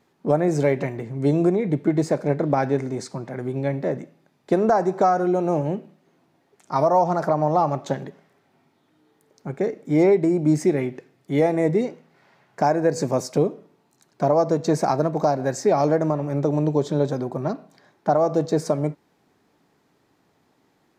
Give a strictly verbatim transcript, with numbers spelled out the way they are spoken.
One is right అండి. వింగ్ని deputy secretary బాధ్యతలు తీసుకుంటాడు. వింగ్ అంటే అది. కింద అధికారులను అవరోహణ క్రమంలో అమర్చండి. Okay, ADBC right. ఏ అనేది కార్యదర్శి ఫస్ట్, తర్వాత వచ్చేసి అదనపు కార్యదర్శి, ఆల్రెడీ మనం ఇంతకుముందు క్వశ్చన్లో చదువుకున్నాం. తర్వాత వచ్చేసి సంయుక్త